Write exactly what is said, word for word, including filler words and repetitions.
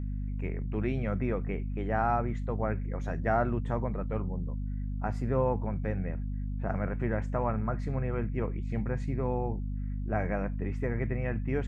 que Turiño, tío, que, que ya ha visto cualquier, o sea, ya ha luchado contra todo el mundo, ha sido contender, o sea, me refiero, ha estado al máximo nivel, tío, y siempre ha sido la característica que tenía el tío es